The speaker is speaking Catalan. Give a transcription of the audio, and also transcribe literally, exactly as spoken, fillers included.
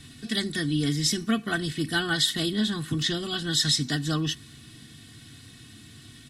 trenta dies i sempre planificant les feines en funció de les necessitats de l'hospital.